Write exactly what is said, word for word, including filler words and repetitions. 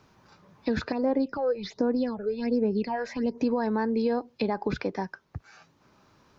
Euskal Herriko historia hurbilari begirada selektiboa eman dio erakusketak.